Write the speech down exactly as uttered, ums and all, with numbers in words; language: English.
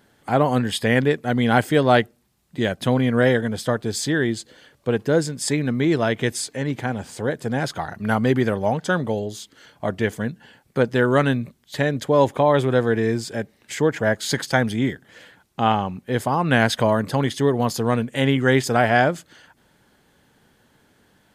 I don't understand it. I mean, I feel like, yeah, Tony and Ray are going to start this series, but it doesn't seem to me like it's any kind of threat to NASCAR. Now, maybe their long-term goals are different, but they're running ten, twelve cars, whatever it is, at short tracks six times a year. Um, if I'm NASCAR and Tony Stewart wants to run in any race that I have,